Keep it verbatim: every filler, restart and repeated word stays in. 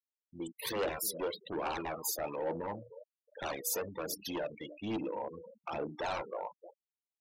Mi creas virtualan salonon kaj sendas ĝian ligilon al Dano.